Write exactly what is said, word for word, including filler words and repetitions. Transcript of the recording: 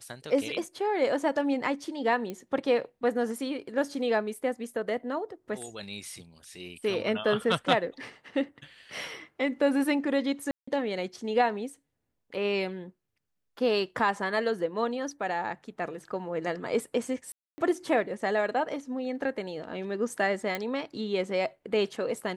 Bastante ok. Es, es chévere, o sea, también hay shinigamis, porque, pues no sé si los shinigamis te has visto Death Note, Uh, pues buenísimo, sí, sí, cómo no. entonces, claro. Entonces en Kurojitsu también hay shinigamis em, que cazan a los demonios para quitarles como el alma. Es, es, ex- pero es chévere, o sea, la verdad es muy entretenido. A mí me gusta ese anime y ese, de hecho, está en